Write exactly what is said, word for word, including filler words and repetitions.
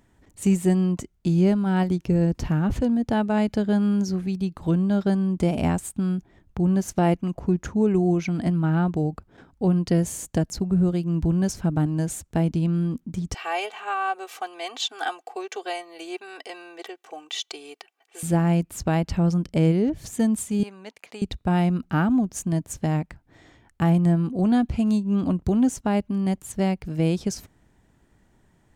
Sie sind ehemalige Tafelmitarbeiterin sowie die Gründerin der ersten bundesweiten Kulturlogen in Marburg und des dazugehörigen Bundesverbandes, bei dem die Teilhabe von Menschen am kulturellen Leben im Mittelpunkt steht. Seit zweitausendelf sind sie Mitglied beim Armutsnetzwerk, einem unabhängigen und bundesweiten Netzwerk, welches